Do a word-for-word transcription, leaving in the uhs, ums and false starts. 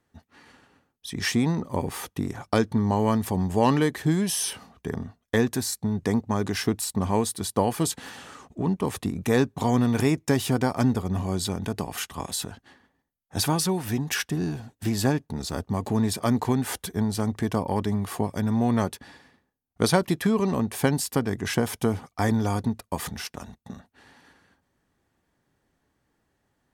Sie schien auf die alten Mauern vom Vornleghus, dem ältesten denkmalgeschützten Haus des Dorfes, und auf die gelbbraunen Reetdächer der anderen Häuser in der Dorfstraße. Es war so windstill wie selten seit Marconis Ankunft in Sankt Peter-Ording vor einem Monat, weshalb die Türen und Fenster der Geschäfte einladend offen standen.